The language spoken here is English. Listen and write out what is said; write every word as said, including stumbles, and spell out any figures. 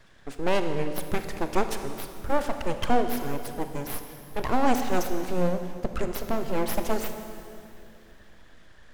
of men and its practical judgments perfectly coincides with this, and always has in view the principle here suggested.